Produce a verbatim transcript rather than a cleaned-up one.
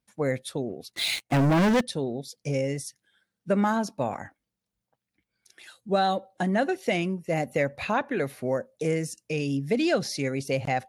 software tools. And one of the tools is the Mozbar. Well, another thing that they're popular for is a video series they have